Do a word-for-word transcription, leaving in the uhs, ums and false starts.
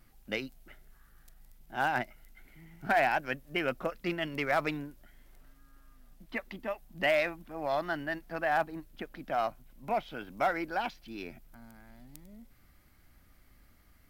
Đi. À, ja, die we kortinen, die we hebben took it up there for one, and then to they having took it off. Buses buried last year.